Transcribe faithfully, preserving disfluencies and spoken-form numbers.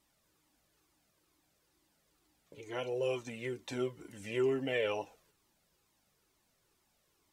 You gotta love the YouTube viewer mail.